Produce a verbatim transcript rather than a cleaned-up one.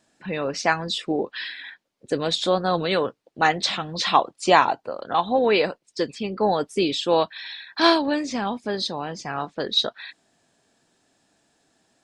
朋友相处，怎么说呢？我们有蛮常吵架的，然后我也整天跟我自己说啊，我很想要分手，我很想要分手。